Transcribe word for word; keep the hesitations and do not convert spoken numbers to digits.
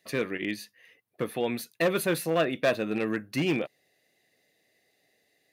Therese performs ever so slightly better than a Redeemer.